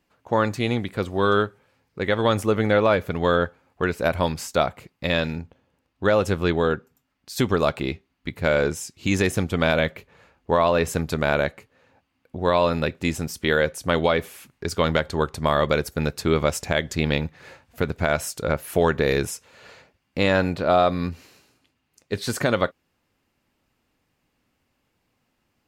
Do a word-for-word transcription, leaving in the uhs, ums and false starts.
quarantining because we're like everyone's living their life and we're we're just at home stuck. And relatively, we're super lucky because he's asymptomatic. We're all asymptomatic. We're all in like decent spirits. My wife is going back to work tomorrow, but it's been the two of us tag teaming for the past uh, four days. And um, it's just kind of a